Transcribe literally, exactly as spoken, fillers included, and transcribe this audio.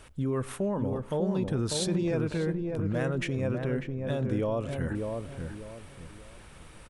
You are formal, you are formal only to the city editor, the managing editor, and the auditor.